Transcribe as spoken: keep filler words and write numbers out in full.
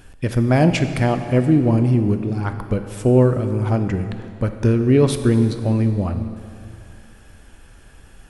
If a man should count every one, he would lack but four of a hundred, but the real spring is only one.